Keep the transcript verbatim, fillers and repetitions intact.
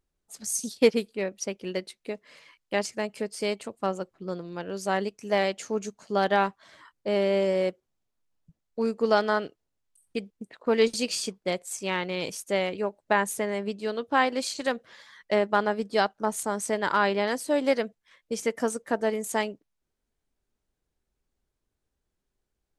Atması gerekiyor bir şekilde çünkü gerçekten kötüye çok fazla kullanım var. Özellikle çocuklara e, uygulanan bir psikolojik şiddet, yani işte yok ben senin videonu paylaşırım, e, bana video atmazsan seni ailene söylerim, işte kazık kadar insan